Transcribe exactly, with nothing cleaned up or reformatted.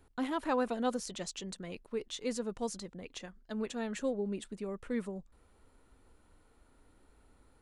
I have, however, another suggestion to make, which is of a positive nature, and which I am sure will meet with your approval.